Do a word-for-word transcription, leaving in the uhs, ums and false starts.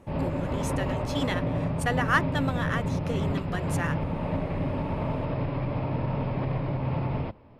Komunista ng China sa lahat ng mga adhikain ng bansa.